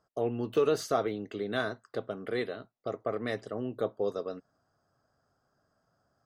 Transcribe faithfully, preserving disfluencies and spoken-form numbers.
El motor estava inclinat cap enrere per permetre un capó davanter.